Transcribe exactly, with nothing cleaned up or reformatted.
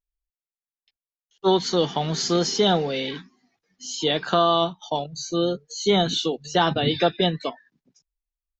疏齿红丝线为茄科红丝线属下的一个变种。